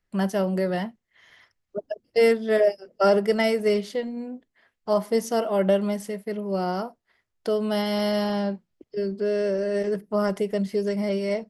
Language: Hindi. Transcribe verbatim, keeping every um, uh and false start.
रखना चाहूंगे मैं। और फिर ऑर्गेनाइजेशन, ऑफिस और ऑर्डर में से फिर हुआ तो मैं, अ, बहुत ही कंफ्यूजिंग है ये।